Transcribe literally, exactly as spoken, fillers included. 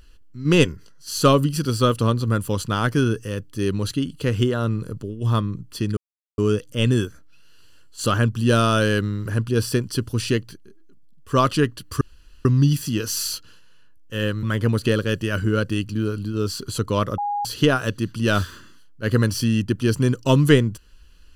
Men så viser det så efterhånden, som han får snakket, at øh, måske kan hæren bruge ham til noget andet. Så han bliver, øh, han bliver sendt til projekt, Project Prometheus. Øh, man kan måske allerede der høre, at det ikke lyder, lyder så godt. Og her, at det bliver, hvad kan man sige, det bliver sådan en omvendt